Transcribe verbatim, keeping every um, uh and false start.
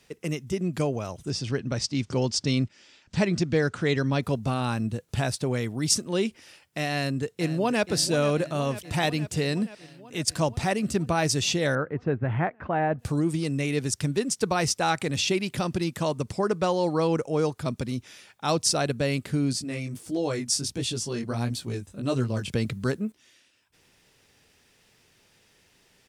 and it didn't go well. This is written by Steve Goldstein. Paddington Bear creator Michael Bond passed away recently. And in and one episode in one, of in Paddington, one, one, it's called Paddington Buys a Share. It says the hat-clad Peruvian native is convinced to buy stock in a shady company called the Portobello Road Oil Company outside a bank whose name, Floyd, suspiciously rhymes with another large bank in Britain.